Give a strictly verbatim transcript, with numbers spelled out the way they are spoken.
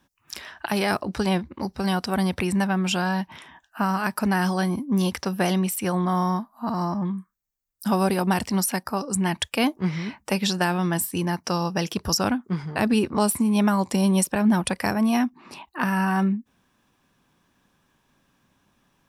A ja úplne, úplne otvorene priznávam, že ako náhle niekto veľmi silno um, hovorí o Martinuse ako značke, uh-huh. takže dávame si na to veľký pozor, uh-huh. aby vlastne nemal tie nesprávne očakávania. A